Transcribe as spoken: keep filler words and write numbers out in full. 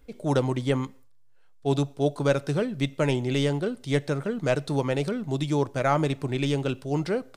கூட முடியும். பொது போக்குவரத்துகள், விற்பனை நிலையங்கள், தியேட்டர்கள், மருத்துவமனைகள், முதியோர் பராமரிப்பு நிலையங்கள் போன்ற